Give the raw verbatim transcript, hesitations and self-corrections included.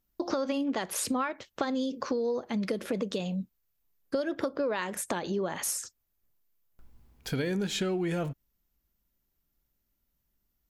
Clothing that's smart, funny, cool, and good for the game. Go to poker rags dot U S. Today in the show we have